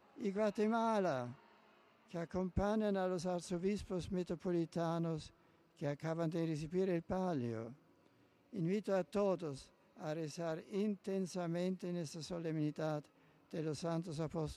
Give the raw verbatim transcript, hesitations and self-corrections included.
y Guatemala, que acompañan a los arzobispos metropolitanos que acaban de recibir el palio. Invito a todos a rezar intensamente en esta solemnidad de los santos apóstoles.